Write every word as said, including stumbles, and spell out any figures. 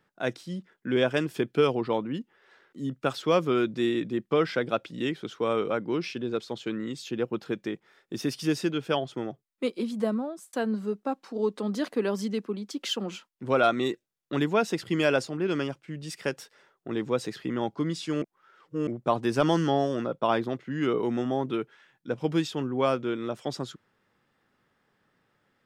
à qui le R N fait peur aujourd'hui, ils perçoivent des, des poches à grappiller, que ce soit à gauche, chez les abstentionnistes, chez les retraités. Et c'est ce qu'ils essaient de faire en ce moment. Mais évidemment, ça ne veut pas pour autant dire que leurs idées politiques changent. Voilà, mais on les voit s'exprimer à l'Assemblée de manière plus discrète. On les voit s'exprimer en commission ou par des amendements. On a par exemple eu, au moment de la proposition de loi de la France Insoumise,